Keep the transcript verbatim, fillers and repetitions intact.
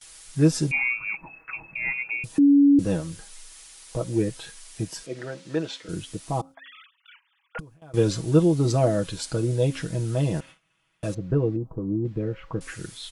This is them, but which its ignorant ministers defy, who have as little desire to study nature and man as ability to read their scriptures.